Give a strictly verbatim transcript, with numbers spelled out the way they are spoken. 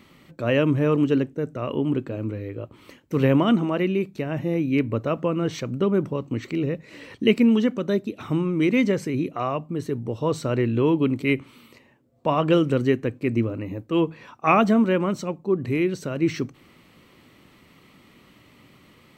कायम है और मुझे लगता है ताउम्र कायम रहेगा। तो रहमान हमारे लिए क्या है ये बता पाना शब्दों में बहुत मुश्किल है, लेकिन मुझे पता है कि हम मेरे जैसे ही आप में से बहुत सारे लोग उनके पागल दर्जे तक के दीवाने हैं। तो आज हम रहमान साहब को ढेर सारी शुभ